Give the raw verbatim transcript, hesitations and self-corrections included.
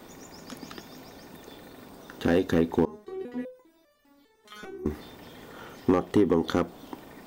ใช้ไขควงตัวเล็กๆน็อตที่บังคับ